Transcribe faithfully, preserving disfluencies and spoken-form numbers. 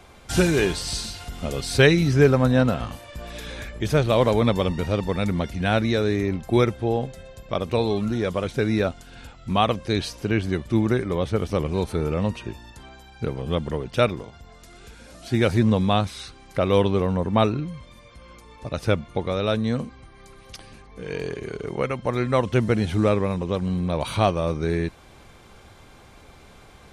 Ustedes a las seis de la mañana. Esta es la hora buena para empezar a poner maquinaria del cuerpo para todo un día, para este día, martes tres de octubre, lo va a hacer hasta las doce de la noche. Vamos a aprovecharlo. Sigue haciendo más calor de lo normal para esta época del año. Eh, bueno, por el norte peninsular van a notar una bajada de